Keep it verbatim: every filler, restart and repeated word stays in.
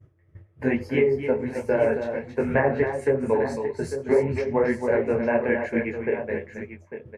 The years of research, the magic symbols, the strange words of the leather tree equipment.